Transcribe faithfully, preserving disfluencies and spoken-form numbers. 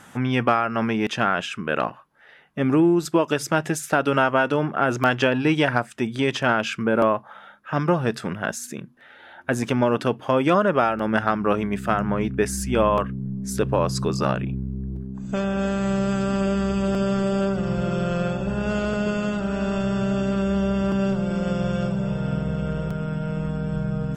یه برنامه چشم به راه. امروز با قسمت صد و نود از مجله هفتگی چشم به راه همراهتون هستیم. از اینکه ما رو تا پایان برنامه همراهی می‌فرمایید بسیار سپاسگزاریم.